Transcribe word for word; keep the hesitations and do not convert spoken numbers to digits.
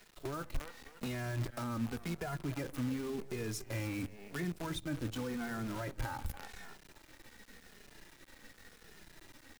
work, and um, the feedback we get from you is a reinforcement that Julie and I are on the right path.